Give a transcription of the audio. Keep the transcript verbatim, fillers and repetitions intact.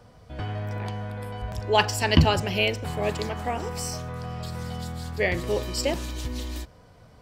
I like to sanitise my hands before I do my crafts. Very important step.